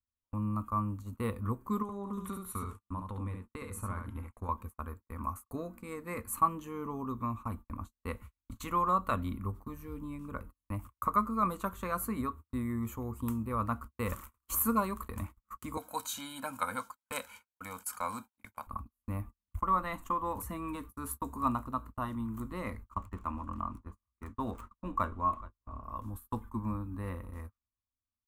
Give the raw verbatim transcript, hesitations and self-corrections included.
こんな感じでろくロールずつまとめてさらにね小分けされてます。合計でさんじゅうロールぶん入ってまして、いちロールあたりろくじゅうにえんぐらいですね。価格がめちゃくちゃ安いよっていう商品ではなくて、質が良くてね、吹き心地なんかが良くて、これを使うっていうパターンですね。これはね、ちょうど先月ストックがなくなったタイミングで買ってたものなんですけど、今回はもうストック分で